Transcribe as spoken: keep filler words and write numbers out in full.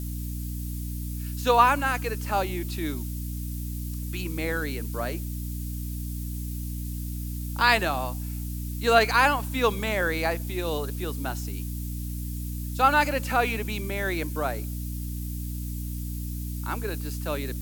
So I'm not going to tell you to be merry and bright. I know. You're like, I don't feel merry. I feel, it feels messy. So I'm not going to tell you to be merry and bright. I'm going to just tell you to